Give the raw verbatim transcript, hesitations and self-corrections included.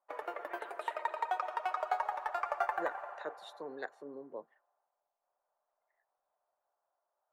لأ، ما تحطّش توم لأ في الممبار.